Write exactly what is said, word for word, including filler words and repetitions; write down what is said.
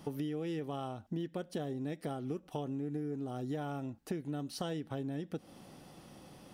วี โอ เอ ว่ามีปัจจัยในการลดผ่อนอื่นๆหลายอย่างถูกนำใช้ภายใน